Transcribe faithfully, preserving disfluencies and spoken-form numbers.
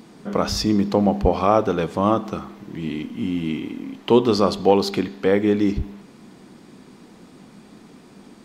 para cima e toma uma porrada, levanta, e, e todas as bolas que ele pega, ele